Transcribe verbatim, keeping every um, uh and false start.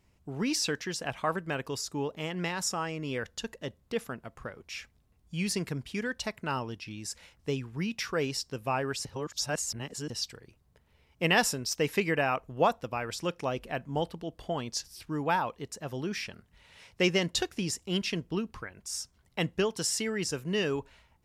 Researchers at Harvard Medical School and Mass Eye and Ear took a different approach. Using computer technologies, they retraced the virus history. In essence, they figured out what the virus looked like at multiple points throughout its evolution. They then took these ancient blueprints and built a series of new,